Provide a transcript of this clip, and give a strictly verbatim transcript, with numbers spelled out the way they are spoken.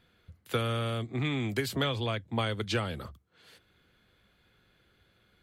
Uh, hmm, this smells like my vagina.